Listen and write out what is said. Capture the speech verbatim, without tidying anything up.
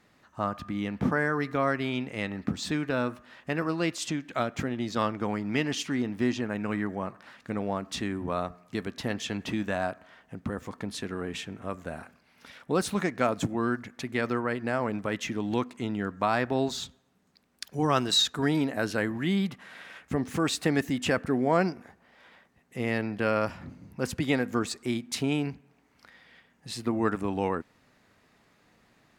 uh, to be in prayer regarding and in pursuit of, and it relates to uh, Trinity's ongoing ministry and vision. I know you're want, going to want to uh, give attention to that and prayerful consideration of that. Well, let's look at God's Word together right now. I invite you to look in your Bibles or on the screen as I read from First Timothy chapter one, and uh, let's begin at verse eighteen. This is the word of the Lord.